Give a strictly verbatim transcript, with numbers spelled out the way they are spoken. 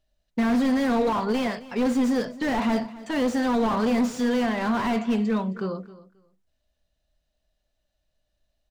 然后就是那种网恋，尤其是对，还特别是那种网恋失恋，然后爱听这种歌。